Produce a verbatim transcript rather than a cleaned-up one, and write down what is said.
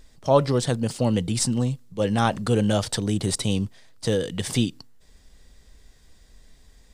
Paul George has been performing decently, but not good enough to lead his team to defeat